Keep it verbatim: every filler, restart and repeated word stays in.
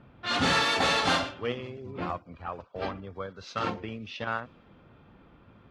Way out in California where the sunbeams shine.